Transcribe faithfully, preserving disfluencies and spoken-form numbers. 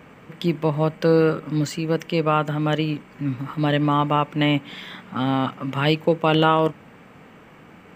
कि बहुत मुसीबत के बाद हमारी हमारे माँ बाप ने भाई को पाला और